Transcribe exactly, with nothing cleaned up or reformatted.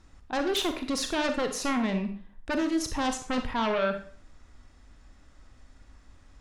I wish I could describe that sermon, but it is past my power.